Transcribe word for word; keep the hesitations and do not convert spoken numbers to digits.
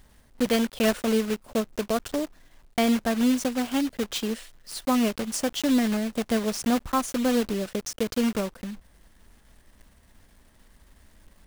He then carefully recorked the bottle, and by means of a handkerchief swung it in such a manner that there was no possibility of its getting broken.